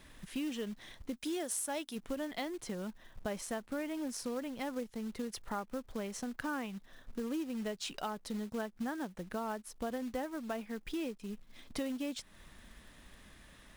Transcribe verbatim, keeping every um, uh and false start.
Fusion, the P S psyche put an end to by separating and sorting everything to its proper place and kind, believing that she ought to neglect none of the gods, but endeavor by her piety to engage